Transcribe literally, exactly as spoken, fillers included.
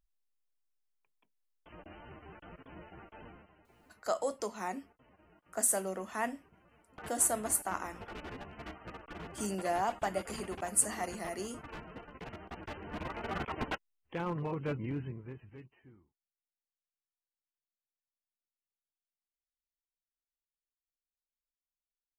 keutuhan, keseluruhan, kesemestaan, hingga pada kehidupan sehari-hari. Download them using this vid too.